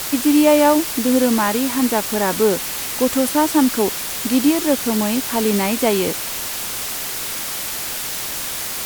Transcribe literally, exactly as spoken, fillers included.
नाइजीरियायाव धोरोमारि हानजाफोराबो गथ'सा सानखौ गिदिर रोखोमै फालिनाय जायो।